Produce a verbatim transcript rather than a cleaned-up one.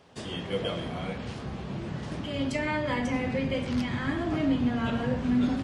ပြောပြပေးပါမယ်။ Okay ကျွန်တော်လာကြတဲ့ပြည်သက်ကြီးများအားလုံးပဲမင်္ဂလာပါလို့